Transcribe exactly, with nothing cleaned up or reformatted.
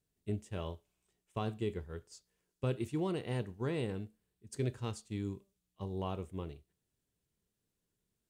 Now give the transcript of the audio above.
Intel, five gigahertz. But if you want to add RAM, it's going to cost you a lot of money.